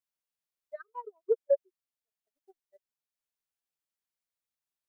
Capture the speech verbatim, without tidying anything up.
Ramarao